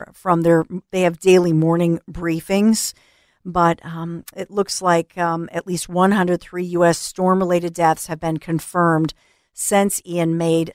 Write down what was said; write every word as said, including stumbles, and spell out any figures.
from their, they have daily morning briefings. But um, it looks like um, at least one hundred three U S storm-related deaths have been confirmed since Ian made